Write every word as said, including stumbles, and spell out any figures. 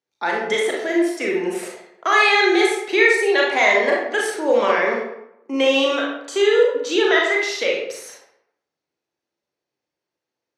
Undisciplined students. I am Miss Piercina Penn, the schoolmarm. Name two geometric shapes.